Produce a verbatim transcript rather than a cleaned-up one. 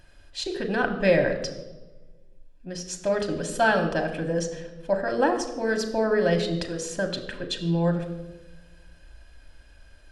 She could not bear it. Missus Thornton was silent after this, for her last words bore relation to a subject which mortified